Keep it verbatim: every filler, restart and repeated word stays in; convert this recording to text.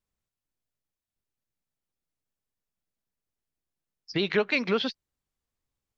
Sí, creo que incluso